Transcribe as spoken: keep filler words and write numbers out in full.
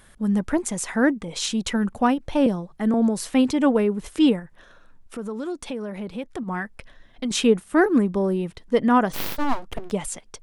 When the princess heard this, she turned quite pale and almost fainted away with fear, for the little tailor had hit the mark, and she had firmly believed that not a soul could guess it.